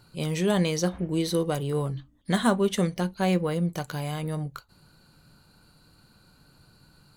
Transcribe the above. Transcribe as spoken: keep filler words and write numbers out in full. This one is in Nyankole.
enjura neeza kugwa eizooba ryona n'ahabw'ekyo mutakaayebwayo mutakaayanywa muka.